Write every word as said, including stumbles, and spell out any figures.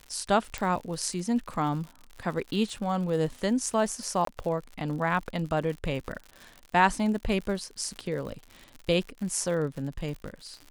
Stuffed trout with seasoned crumb. Cover each one with a thin slice of salt pork and wrap in buttered paper, fastening the papers securely. Bake and serve in the papers.